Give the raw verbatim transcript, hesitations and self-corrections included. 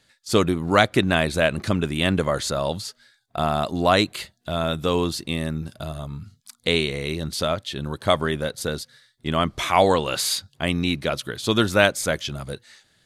So to recognize that and come to the end of ourselves, uh, like uh, those in um, A A and such, in recovery, that says, you know, I'm powerless. I need God's grace. So there's that section of it.